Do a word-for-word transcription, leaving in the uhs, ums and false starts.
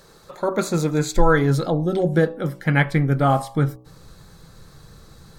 The purposes of this story is a little bit of connecting the dots with